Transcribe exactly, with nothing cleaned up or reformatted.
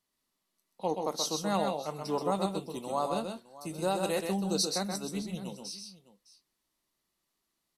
El personal amb jornada continuada tindrà dret a un descans de vint minuts.